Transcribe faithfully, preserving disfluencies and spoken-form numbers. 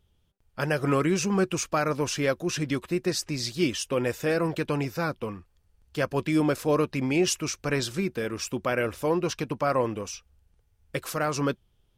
Αναγνωρίζουμε τους παραδοσιακούς ιδιοκτήτες της γης, των αιθέρων και των υδάτων και αποτείουμε φόρο τιμής στους πρεσβύτερους του παρελθόντος και του παρόντος. Εκφράζουμε